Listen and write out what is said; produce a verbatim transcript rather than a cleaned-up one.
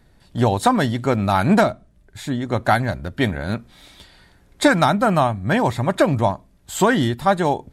有这么一个男的是一个感染的病人，这男的呢没有什么症状，所以他就